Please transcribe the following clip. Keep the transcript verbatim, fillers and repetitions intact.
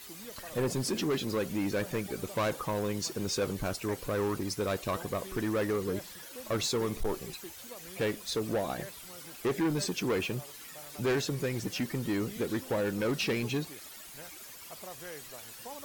And it's in situations like these, I think, that the five callings and the seven pastoral priorities that I talk about pretty regularly are so important. Okay, so why? If you're in the situation, there are some things that you can do that require no changes